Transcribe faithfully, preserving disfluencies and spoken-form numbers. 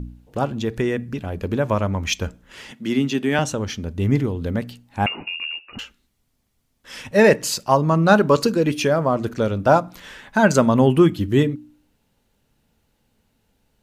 cepheye bir ayda bile varamamıştı. Birinci Dünya Savaşı'nda demiryolu demek her... Evet, Almanlar Batı Galiçya'ya vardıklarında her zaman olduğu gibi